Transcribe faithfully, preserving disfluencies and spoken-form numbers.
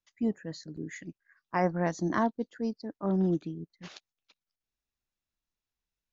dispute resolution, either as an arbitrator or mediator.